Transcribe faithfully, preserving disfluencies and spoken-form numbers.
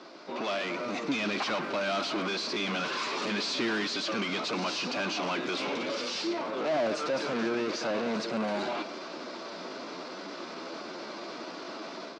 play in the N H L playoffs with this team in a, in a series that's going to get so much attention like this one? Yeah, it's definitely really exciting. It's been a